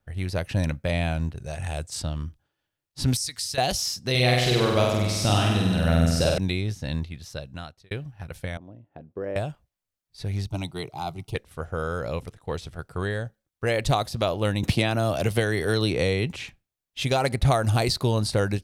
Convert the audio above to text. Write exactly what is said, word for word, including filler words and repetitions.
or he was actually in a band that had some some success. They actually were about to be signed in around the seventies, and he decided not to. Had a family, had Brea. So he's been a great advocate for her over the course of her career. Brea talks about learning piano at a very early age. She got a guitar in high school and started